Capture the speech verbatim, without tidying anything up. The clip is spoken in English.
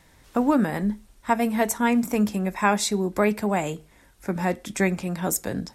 A woman having her time thinking of how she will break away from her drinking husband.